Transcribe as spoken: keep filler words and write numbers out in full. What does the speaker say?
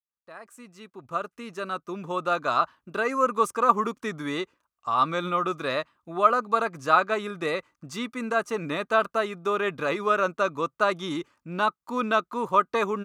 taxi jeep ಭರ್ತಿ ಜನ ತುಂಬ್ ಹೋದಾಗ ಡ್ರೈವರ್ಗೋಸ್ಕರ ಹುಡುಕ್ತಿದ್ವಿ, ಆಮೇಲ್ ನೋಡುದ್ರೆ ಒಳಗ್ ಬರಕ್ ಜಾಗ ಇಲ್ದೇ ಜೀಪಿಂದಾಚೆ ನೇತಾಡ್ತಾ ಇದ್ದೋರೇ ಡ್ರೈವರ್ ಅಂತ ಗೊತ್ತಾಗಿ ನಕ್ಕೂ ನಕ್ಕೂ ಹೊಟ್ಟೆ ಹುಣ್ಣ್